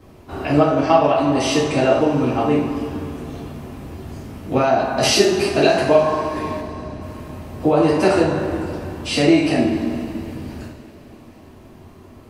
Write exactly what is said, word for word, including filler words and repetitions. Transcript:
عنوان المحاضرة إن الشرك لظلم عظيم. والشرك الأكبر هو أن يتخذ شريكا